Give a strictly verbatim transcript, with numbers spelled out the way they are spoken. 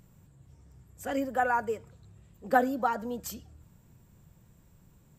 शरीर गला देत, गरीब आदमी छी।